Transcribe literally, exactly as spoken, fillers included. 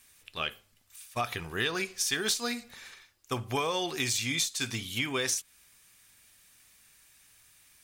Like, fucking really? Seriously? The world is used to the U S